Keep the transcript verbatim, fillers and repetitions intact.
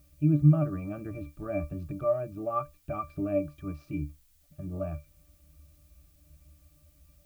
He was muttering under his breath as the guards locked Doc's legs to a seat and left.